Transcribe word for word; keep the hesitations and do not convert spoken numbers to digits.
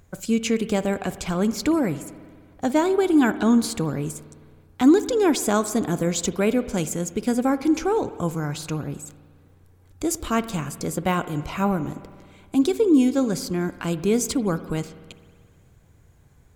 our future together of telling stories, evaluating our own stories, and lifting ourselves and others to greater places because of our control over our stories. This podcast is about empowerment and giving you, the listener, ideas to work with